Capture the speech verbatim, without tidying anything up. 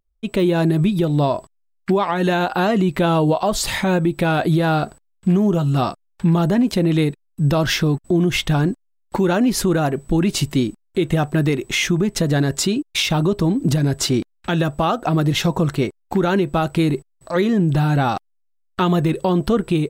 या नबी अल्लाह व अला आलिका व আসহাবিকা या নূর আল্লাহ। মাদানী চ্যানেলের দর্শক অনুষ্ঠান কুরআনী সূরার পরিচিতি, এতে আপনাদের শুভেচ্ছা জানাচ্ছি, স্বাগতম জানাচ্ছি। আল্লাহ পাক আমাদের সকলকে কুরআনে পাকের ইলম দ্বারা আমাদের অন্তরকে